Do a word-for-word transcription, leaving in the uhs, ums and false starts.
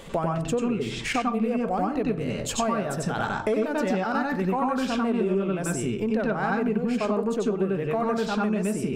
Point চল্লিশ, সব মিলিয়ে পয়েন্ট টেবিলে ছয় আছে তারা। এই ম্যাচে আরেক রেকর্ডের সামনে লিওনেল মেসি, ইন্টার মায়ামির হয়ে সর্বোচ্চ গোলের রেকর্ডের সামনে মেসি